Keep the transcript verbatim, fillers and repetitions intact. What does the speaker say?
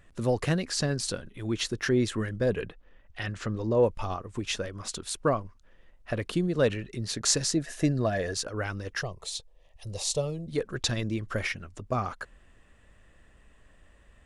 The volcanic sandstone in which the trees were embedded, and from the lower part of which they must have sprung, had accumulated in successive thin layers around their trunks, and the stone yet retained the impression of the bark.